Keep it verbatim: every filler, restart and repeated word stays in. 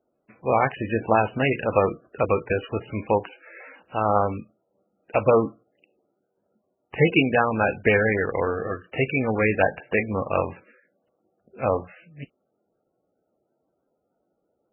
well, actually just last night about about this with some folks, um, about taking down that barrier or, or taking away that stigma of of